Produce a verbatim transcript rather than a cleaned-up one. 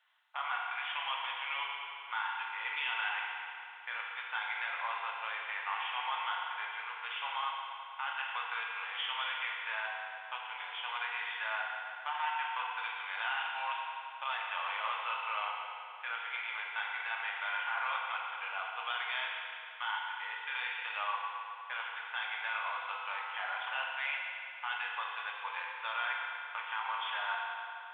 و مسیر شمال به جنوب محدوده میانرنگ. ترافیک سنگین در آزادراه تهران شمال مسیر جنوب به شمال حد فاصله تونل شماره هفده تا تونل شماره هجده و حد فاصله تونل البرز تا انتهای آزادراه. ترافیک نیمه سنگین در محور هرات مسیر رفت و برگشت محدوده چهل اطلاع. ترافیک سنگین در آزادراه کرج قزوین حد فاصله پل استارک تا کمال شهر.